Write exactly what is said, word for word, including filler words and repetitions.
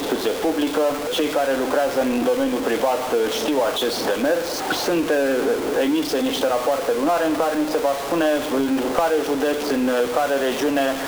instituție publică. Cei care lucrează în domeniul privat știu acest demers. Sunt emise niște rapoarte lunare în care ni se va spune în care județ, în care regiune